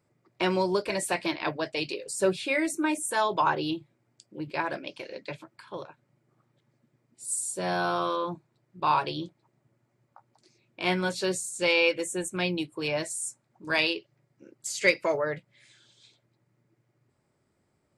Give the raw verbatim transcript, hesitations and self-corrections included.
And we'll look in a second at what they do. So here's my cell body. We got to make it a different color. Cell body. And let's just say this is my nucleus, right? Straightforward.